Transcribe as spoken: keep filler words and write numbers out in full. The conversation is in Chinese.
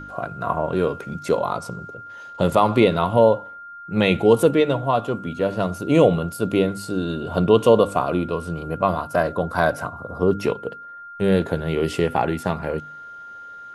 团，然后又有啤酒啊什么的，很方便。然后美国这边的话就比较像是，因为我们这边是很多州的法律都是你没办法在公开的场合喝酒的，因为可能有一些法律上还有